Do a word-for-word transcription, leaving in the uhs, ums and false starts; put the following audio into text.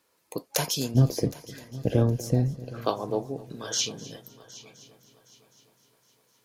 Po takiej nocy ręce, chwała Bogu, masz zimne.